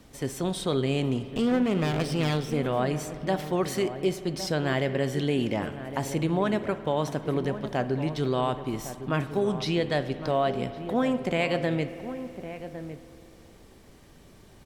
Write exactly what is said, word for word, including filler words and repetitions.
Sessão solene em homenagem aos heróis da Força Expedicionária Brasileira. A cerimônia proposta pelo deputado Lídio Lopes marcou o dia da vitória com a entrega da medalha